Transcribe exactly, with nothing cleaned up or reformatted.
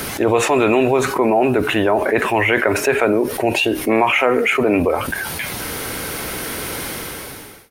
Il reçoit de nombreuses commandes de clients étrangers comme Stefano Conti, Marshall Schulenburg.